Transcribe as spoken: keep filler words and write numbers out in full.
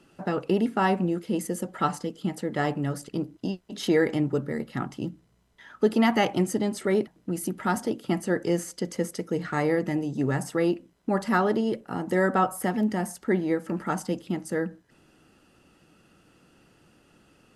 about eighty-five new cases of prostate cancer diagnosed in each year in Woodbury County. Looking at that incidence rate, we see prostate cancer is statistically higher than the U S rate. Mortality, uh, there are about seven deaths per year from prostate cancer.